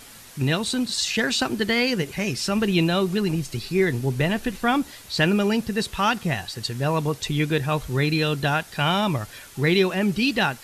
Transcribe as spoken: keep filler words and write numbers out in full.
Nelson, share something today that, hey, somebody you know really needs to hear and will benefit from. Send them a link to this podcast. It's available to your good health radio dot com or radio m d dot